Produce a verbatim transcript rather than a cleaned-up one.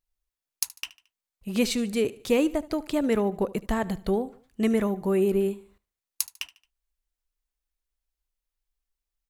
Gĩcunjĩ kĩa ithatũ kĩa mĩrongo ĩtandatũ nĩ mĩrongo ĩrĩ.